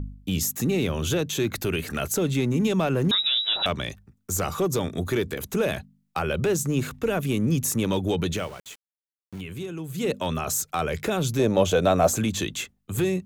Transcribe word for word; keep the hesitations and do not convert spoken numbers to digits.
Istnieją rzeczy, których na co dzień niemal nie mamy. Zachodzą ukryte w tle, ale bez nich prawie nic nie mogłoby działać. Niewielu wie o nas, ale każdy może na nas liczyć. Wy